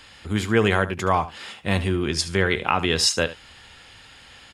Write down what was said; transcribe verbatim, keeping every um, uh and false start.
who's really hard to draw and who is very obvious that